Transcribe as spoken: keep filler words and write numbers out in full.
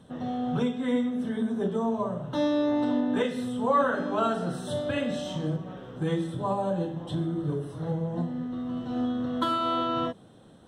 Blinking through the door, they swore it was a spaceship. They swatted to the floor.